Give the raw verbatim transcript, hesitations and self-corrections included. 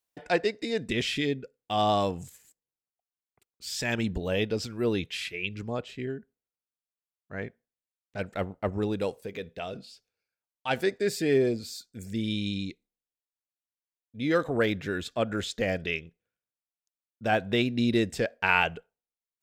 I think the addition of Sammy Blais doesn't really change much here, right? I, I, I really don't think it does. I think this is the New York Rangers understanding that they needed to add